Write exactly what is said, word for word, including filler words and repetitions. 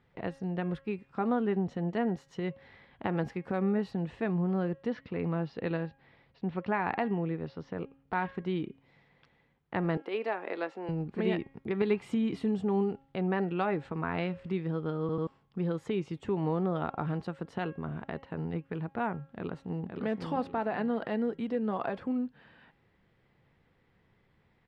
Altså, der er måske kommet lidt en tendens til, at man skal komme med sådan fem hundrede disclaimers, eller sådan forklare alt muligt ved sig selv, bare fordi, at man dater, eller sådan, fordi, jeg, jeg vil ikke sige, synes nogen, en mand løj for mig, fordi vi havde været, vi havde ses i to måneder, og han så fortalte mig, at han ikke ville have børn, eller sådan. Eller Men jeg sådan, tror også bare, der er noget andet i det, når at hun